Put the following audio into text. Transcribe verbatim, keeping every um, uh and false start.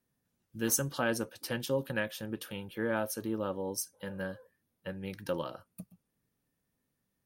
This implies a potential connection between curiosity levels and the amygdala.